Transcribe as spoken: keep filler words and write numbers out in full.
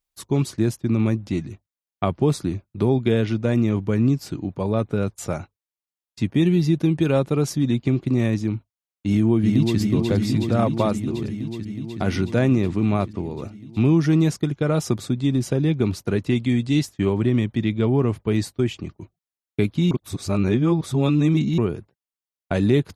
в следственном отделе, а после – долгое ожидание в больнице у палаты отца. Теперь визит императора с великим князем, и его величество, как всегда, опаздывает. Ожидание выматывало. Мы уже несколько раз обсудили с Олегом стратегию действий во время переговоров по источнику. Какие Сусана вел с онными и строит. Олег